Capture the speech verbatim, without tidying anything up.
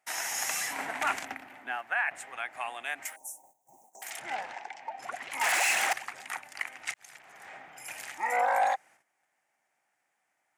Now that's what I call an entrance.